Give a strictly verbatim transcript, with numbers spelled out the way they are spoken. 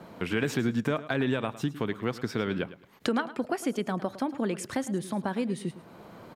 Je laisse les auditeurs aller lire l'article pour découvrir ce que cela veut dire. Thomas, pourquoi c'était important pour l'Express de s'emparer de ce